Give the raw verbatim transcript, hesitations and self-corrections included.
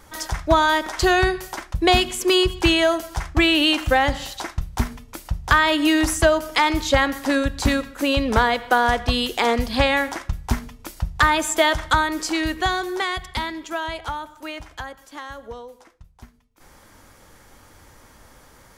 Water makes me feel refreshed. I use soap and shampoo to clean my body and hair. I step onto the mat and dry off with a towel.